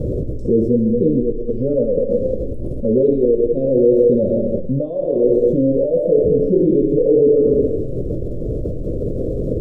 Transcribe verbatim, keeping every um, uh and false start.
was an English journalist, a radio analyst, and a novelist who also contributed to over